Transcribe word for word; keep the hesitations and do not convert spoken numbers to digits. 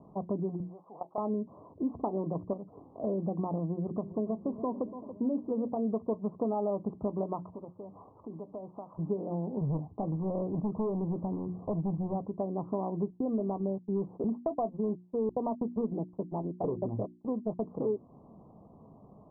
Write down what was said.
podzielić ze słuchaczami i z panią doktor Dagmarą Żywirkowską-Gaszewską. Myślę, że pani doktor doskonale o tych problemach, które się w tych D P S-ach dzieją, wie. Także dziękujemy, że pani odwiedziła tutaj naszą audycję. My mamy już listopad, więc tematy trudne przed nami, pani doktor. Trudne, choć trudne.